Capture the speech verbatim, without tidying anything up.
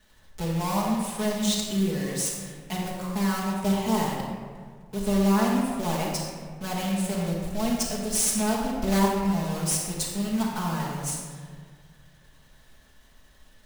the long-fringed ears, and the crown of the head, with a line of white running from the point of the snub black nose between the eyes